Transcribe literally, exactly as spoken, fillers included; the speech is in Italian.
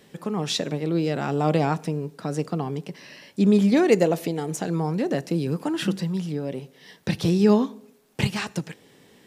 per conoscere, perché lui era laureato in cose economiche, i migliori della finanza al mondo. Io ho detto, io ho conosciuto i migliori, perché io ho pregato per